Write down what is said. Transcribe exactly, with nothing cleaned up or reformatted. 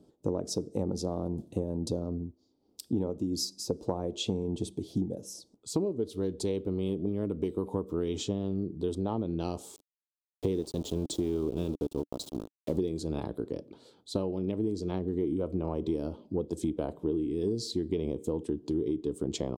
the likes of Amazon and, um, you know, these supply chain just behemoths. Some of it's red tape. I mean, when you're at a bigger corporation, there's not enough paid attention to an individual customer. Everything's in aggregate. So when everything's in aggregate, you have no idea what the feedback really is. You're getting it filtered through eight different channels.